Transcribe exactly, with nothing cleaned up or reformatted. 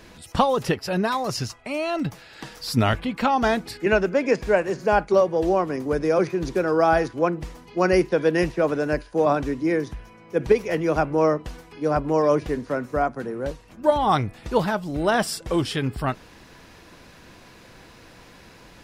politics, analysis, and snarky comment. You know, the biggest threat is not global warming, where the ocean's going to rise one one eighth of an inch over the next four hundred years. The big, and you'll have more, you'll have more oceanfront property, right? Wrong. You'll have less oceanfront